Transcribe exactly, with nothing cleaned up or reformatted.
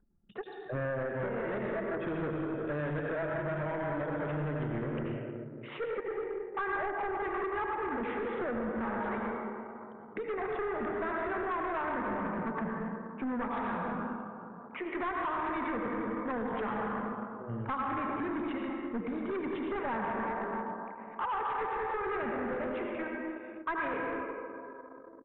Ee, meslek açılır. Ee, mesela ben o anların başına geliyor. Şimdi ben o konuda yorum yapmayayım da şunu söyleyeyim sadece. Bir gün oturuyorduk, ben sıramı vermedim ona, bakın, Cumhurbaşkanı. Çünkü ben tahmin ediyordum ne olacağını. Hmm. Tahmin ettiğim için ve bildiğim için de verdim. Ama açıkçası söylemedim böyle, çünkü hani